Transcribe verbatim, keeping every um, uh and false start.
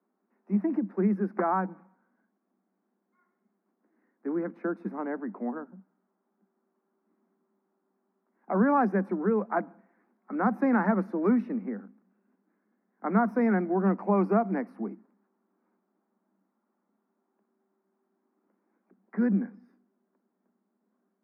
Do you think it pleases God that we have churches on every corner? I realize that's a real, I, I'm not saying I have a solution here. I'm not saying we're going to close up next week. Goodness.